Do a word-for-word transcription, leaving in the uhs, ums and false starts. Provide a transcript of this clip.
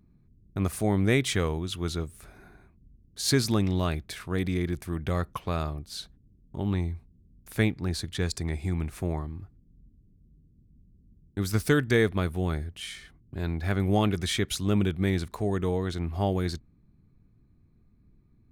and the form they chose was of sizzling light radiated through dark clouds, only faintly suggesting a human form. It was the third day of my voyage, and having wandered the ship's limited maze of corridors and hallways,